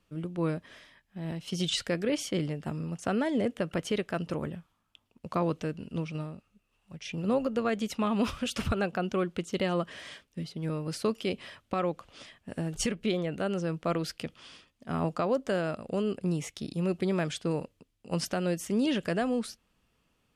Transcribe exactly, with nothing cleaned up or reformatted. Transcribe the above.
Любое физическая агрессия или там, эмоциональная — это потеря контроля. У кого-то нужно очень много доводить маму, чтобы она контроль потеряла. То есть у нее высокий порог терпения, да, назовем по-русски. А у кого-то он низкий. И мы понимаем, что он становится ниже, когда мы